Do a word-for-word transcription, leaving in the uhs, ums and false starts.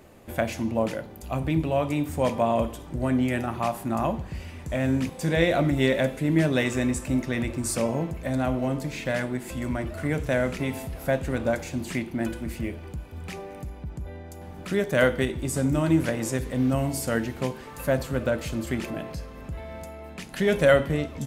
Fashion blogger. I've been blogging for about one year and a half now, and today I'm here at Premier Laser and Skin Clinic in Soho, and I want to share with you my cryotherapy fat reduction treatment with you. Cryotherapy is a non-invasive and non-surgical fat reduction treatment. Cryotherapy